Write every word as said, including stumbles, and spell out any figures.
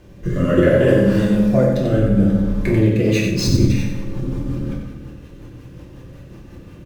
Uh, yeah, and, and a part-time uh, communication speech.